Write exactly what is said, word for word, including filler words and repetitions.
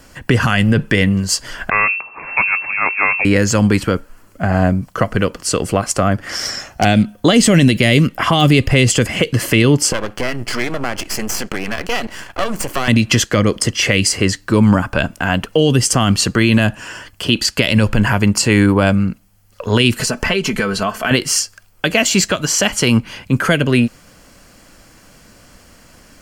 behind the bins. Yeah, zombies were um, cropping up sort of last time. Um, later on in the game, Harvey appears to have hit the field, so again, Dreamer Magic's in Sabrina again, only to find he just got up to chase his gum wrapper. And all this time, Sabrina keeps getting up and having to um, leave because her pager goes off, and it's, I guess she's got the setting incredibly